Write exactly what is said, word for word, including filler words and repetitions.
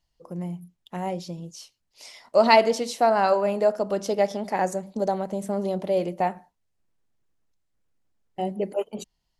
Né? Ai, gente. Ô, Rai, deixa eu te falar, o Wendel acabou de chegar aqui em casa. Vou dar uma atençãozinha pra ele, tá? É, depois a gente